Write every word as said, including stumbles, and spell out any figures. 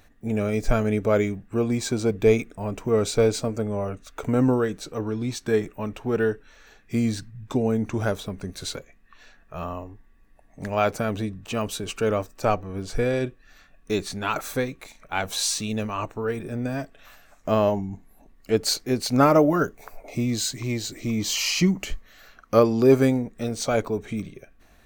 you know, anytime anybody releases a date on Twitter or says something or commemorates a release date on Twitter, he's going to have something to say. Um, a lot of times he jumps it straight off the top of his head. It's not fake. I've seen him operate in that. Um, it's it's not a work. He's he's he's shoot a living encyclopedia.